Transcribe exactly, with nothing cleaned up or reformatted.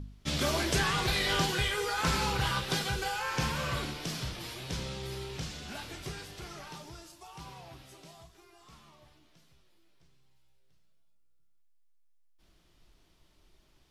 Going down the only road I've ever known. Like a drifter I was born to walk alone.